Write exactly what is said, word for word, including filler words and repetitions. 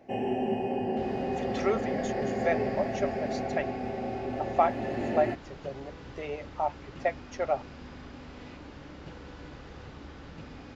Vitruvius was very much of this type, a fact reflected in the De Architectura.